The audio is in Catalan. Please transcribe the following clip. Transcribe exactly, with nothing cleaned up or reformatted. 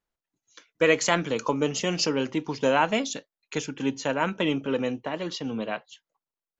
Per exemple, convencions sobre el tipus de dades que s'utilitzaran per implementar els enumerats.